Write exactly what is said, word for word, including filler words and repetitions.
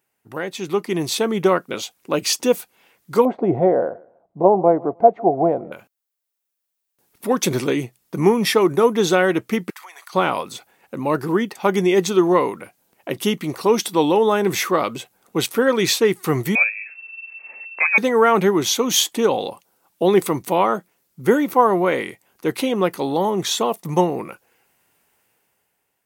branches looking in semi-darkness like stiff, ghostly hair blown by a perpetual wind. Fortunately, the moon showed no desire to peep between the clouds, and Marguerite, hugging the edge of the road and keeping close to the low line of shrubs, was fairly safe from view. Everything around her was so still, only from far, very far away, there came like a long, soft moan,